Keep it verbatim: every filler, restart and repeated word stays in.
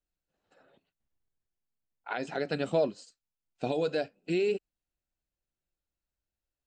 عايز حاجة تانية خالص. فهو ده ايه؟